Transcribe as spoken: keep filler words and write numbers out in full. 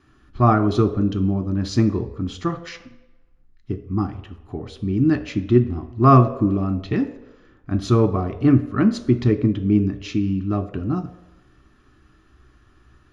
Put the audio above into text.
Ply was open to more than a single construction. It might, of course, mean that she did not love Culann Tith, and so by inference be taken to mean that she loved another.